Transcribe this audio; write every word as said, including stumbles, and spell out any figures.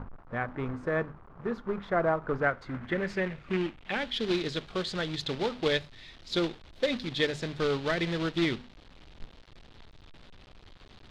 That being said, this week's shout out goes out to Jennison, who actually is a person I used to work with, so thank you, Jennison, for writing the review.